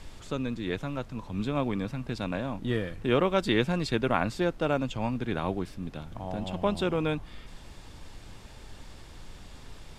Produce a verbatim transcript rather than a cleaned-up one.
썼는지 예산 같은 거 검증하고 있는 상태잖아요. 예. 여러 가지 예산이 제대로 안 쓰였다라는 정황들이 나오고 있습니다. 일단 어. 첫 번째로는